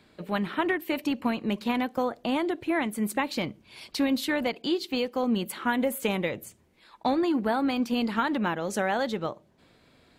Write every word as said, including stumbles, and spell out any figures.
one hundred fifty point mechanical and appearance inspection to ensure that each vehicle meets Honda standards. Only well-maintained Honda models are eligible.